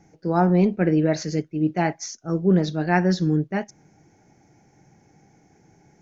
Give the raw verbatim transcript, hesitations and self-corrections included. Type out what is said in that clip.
actualment per diverses activitats, algunes vegades muntats.